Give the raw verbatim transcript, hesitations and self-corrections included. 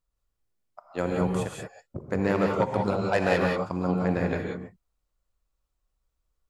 ย้อนยุคใช่เป็นแนวแบบพวกกำลังภายในไหมกำลังภายในเลย